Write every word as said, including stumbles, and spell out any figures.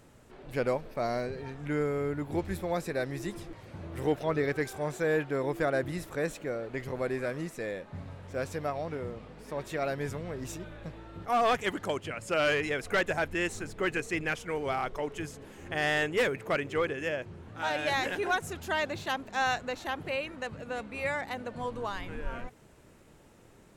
J'adore. Enfin, le, le gros plus pour moi, c'est la musique. Je reprends des réflexes français, de refaire la bise presque. Dès que je revois des amis, c'est, c'est assez marrant de sortir à la maison ici. Oh, I like every culture. So yeah, it's great to have this. It's great to see national uh, cultures, and yeah, we quite enjoyed it. Yeah. Uh, uh, yeah, he wants to try the champ- uh, the champagne, the the beer, and the mulled wine. Yeah.